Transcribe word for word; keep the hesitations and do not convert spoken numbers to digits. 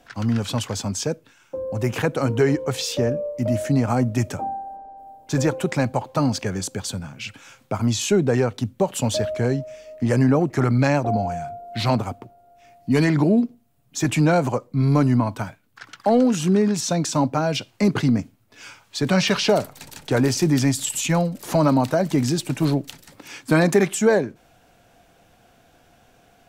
en mille neuf cent soixante-sept, on décrète un deuil officiel et des funérailles d'État. C'est dire toute l'importance qu'avait ce personnage. Parmi ceux, d'ailleurs, qui portent son cercueil, il y a nul autre que le maire de Montréal, Jean Drapeau. Lionel Groulx, c'est une œuvre monumentale. onze mille cinq cents pages imprimées. C'est un chercheur qui a laissé des institutions fondamentales qui existent toujours. C'est un intellectuel.